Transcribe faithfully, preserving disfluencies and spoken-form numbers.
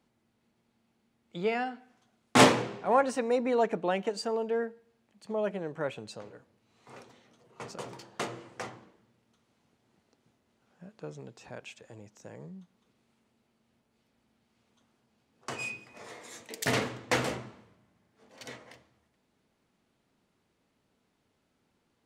Yeah. I wanted to say maybe like a blanket cylinder. It's more like an impression cylinder. So that doesn't attach to anything.